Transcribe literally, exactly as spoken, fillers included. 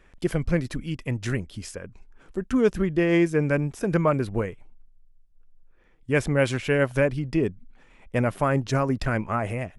"Give him plenty to eat and drink," he said, "for two or three days, and then send him on his way." "Yes, Master Sheriff, that he did, and a fine jolly time I had."